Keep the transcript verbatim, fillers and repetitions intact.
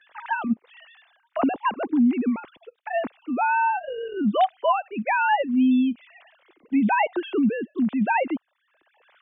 Und das hat man mir gemacht. Es war sofort egal, wie, wie weit du schon bist und wie weit ich